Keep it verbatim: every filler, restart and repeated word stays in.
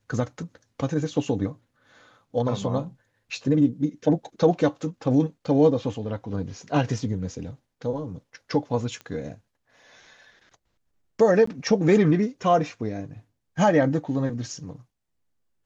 Kızarttın. Patatese sos oluyor. Ondan sonra Tamam. işte ne bileyim bir tavuk tavuk yaptın. Tavuğun tavuğa da sos olarak kullanabilirsin. Ertesi gün mesela. Tamam mı? Çok, çok fazla çıkıyor yani. Böyle çok verimli bir tarif bu yani. Her yerde kullanabilirsin bunu.